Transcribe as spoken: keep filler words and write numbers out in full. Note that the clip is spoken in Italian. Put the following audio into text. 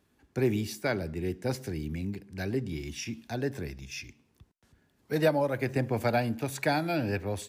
prevista la diretta streaming dalle dieci alle tredici. Vediamo ora che tempo farà in Toscana nelle prossime